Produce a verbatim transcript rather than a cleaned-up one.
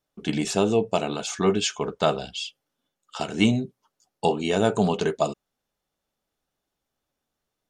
Utilizado para las flores cortadas, jardín o guiada como trepadora.